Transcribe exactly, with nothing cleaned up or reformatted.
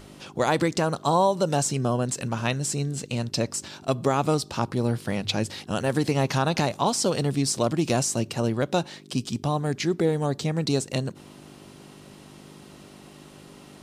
where I break down all the messy moments and behind-the-scenes antics of Bravo's popular franchise. And on Everything Iconic, I also interview celebrity guests like Kelly Ripa, Keke Palmer, Drew Barrymore, Cameron Diaz, and